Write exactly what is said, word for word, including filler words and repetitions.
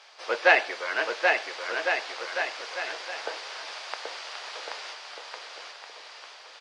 But thank you, Bernard. But thank you, Bernard. Thank you. But thank you. Thank you. Thank you.